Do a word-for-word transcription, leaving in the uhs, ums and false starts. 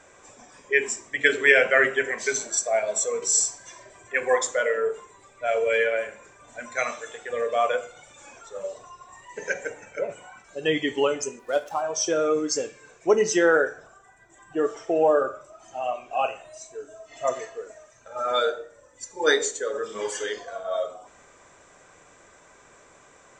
It's because we have very different business styles, so it's it works better that way. I, I'm kind of particular about it. So. Yeah. I know you do balloons and reptile shows. And what is your your core um, audience, your target group? Uh, school-age children mostly. Uh,